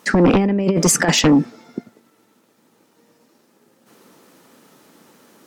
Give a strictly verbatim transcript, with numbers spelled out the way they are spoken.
to an animated discussion.